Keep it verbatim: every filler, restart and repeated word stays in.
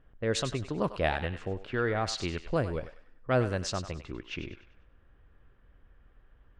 They are something to look at and for curiosity to play with, rather than something to achieve.